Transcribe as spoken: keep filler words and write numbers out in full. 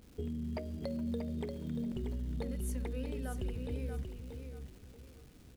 And it's a really lovely view.